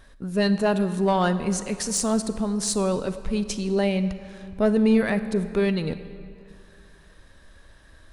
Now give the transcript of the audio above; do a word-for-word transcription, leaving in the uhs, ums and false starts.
Then that of lime is exercised upon the soil of peaty land by the mere act of burning it.